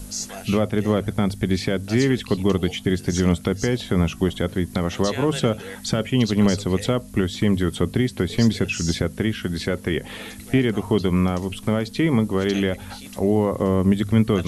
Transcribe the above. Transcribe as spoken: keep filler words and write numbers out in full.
два три два пятнадцать пятьдесят девять, код города четыреста девяносто пять. Наш гость ответит на ваши вопросы. Сообщение принимается в WhatsApp плюс семь девятьсот три сто семьдесят шестьдесят три шестьдесят три. Перед уходом на выпуск новостей мы говорили о э, медикаментозном